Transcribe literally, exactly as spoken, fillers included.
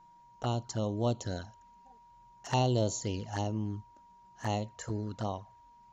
Butterwater, Alice M. at Tudor.